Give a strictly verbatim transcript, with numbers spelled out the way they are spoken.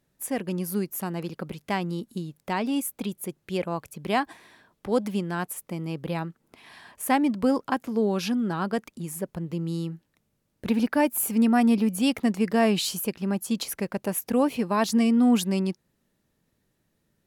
Акция организуется на Великобритании и Италии с тридцать первого октября по двенадцатого ноября. Саммит был отложен на год из-за пандемии. Привлекать внимание людей к надвигающейся климатической катастрофе важно и нужно, и не